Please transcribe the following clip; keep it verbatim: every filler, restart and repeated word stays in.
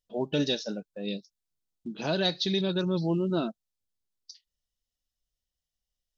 Hotel जैसा लगता है यार। घर एक्चुअली में अगर मैं बोलूँ ना,